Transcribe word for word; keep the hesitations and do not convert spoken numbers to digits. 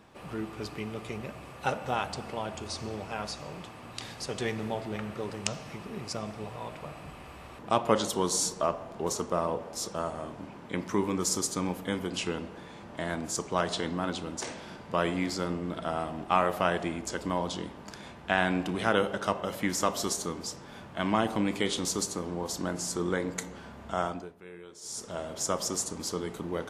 group has been looking at, at that applied to a small household. So doing the modelling, building that example hardware. Our project was uh, was about um, improving the system of inventory and supply chain management by using um, R F I D technology. And we had a, a, couple, a few subsystems. And my communication system was meant to link um, the various uh, subsystems so they could work